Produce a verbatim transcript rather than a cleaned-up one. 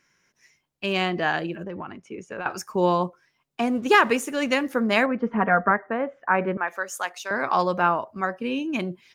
And, uh, you know, they wanted to, so that was cool. And yeah, basically then from there, we just had our breakfast. I did my first lecture all about marketing and